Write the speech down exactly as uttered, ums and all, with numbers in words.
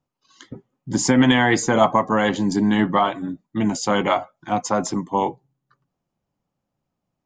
The seminary set up operations in New Brighton, Minnesota, outside Saint Paul.